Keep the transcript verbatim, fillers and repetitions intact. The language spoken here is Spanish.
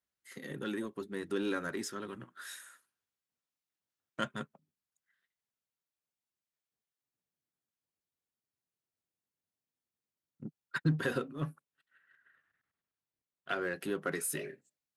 Eh, no le digo, pues me duele la nariz o algo, ¿no? Pero no. A ver, aquí me aparece.